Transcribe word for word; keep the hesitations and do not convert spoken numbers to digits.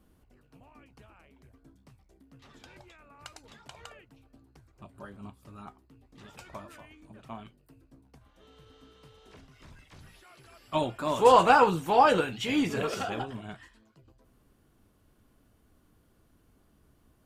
Not brave enough for that. Quite a long time. Oh god! Whoa, that was violent. Jesus! That was it, wasn't it?